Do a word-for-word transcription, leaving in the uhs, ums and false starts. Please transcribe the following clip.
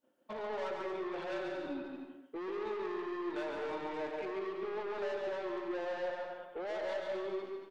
إنهم يكيدون كيدا وأكيد